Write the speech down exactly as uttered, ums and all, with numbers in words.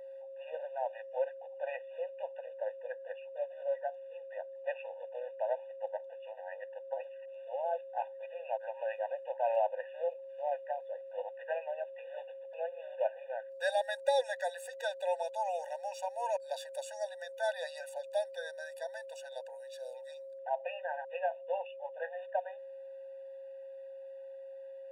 nave puede con trescientos treinta y tres pesos de ayuda de gas limpia. Eso lo pueden pagar muy pocas personas en este país. No hay aspirina, los medicamentos para la presión no alcanzan. Los hospitales no hay antibióticos, no hay ni uracina. De lamentable califica el traumatólogo Ramón Zamora la situación alimentaria y el faltante de medicamentos en la provincia de Holguín. Apenas quedan dos o tres medicamentos